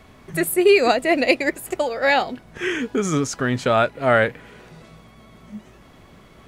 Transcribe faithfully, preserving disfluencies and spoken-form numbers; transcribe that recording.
To see you, I didn't know you were still around. This is a screenshot. All right.